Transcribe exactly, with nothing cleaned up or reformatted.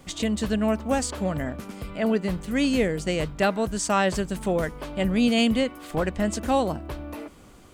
into the northwest corner, and within three years they had doubled the size of the fort and renamed it Fort of Pensacola.